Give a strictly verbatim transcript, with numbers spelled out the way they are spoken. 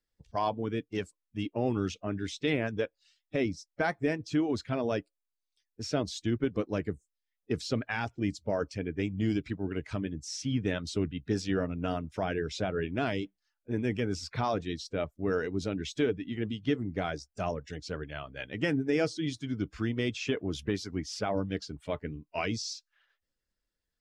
problem with it if the owners understand that, hey, back then too, it was kind of like, this sounds stupid, but like if, if some athletes bartended, they knew that people were going to come in and see them. So it'd be busier on a non-Friday or Saturday night. And then again, this is college age stuff where it was understood that you're going to be giving guys dollar drinks every now and then. Again, they also used to do the pre-made shit, was basically sour mix and fucking ice.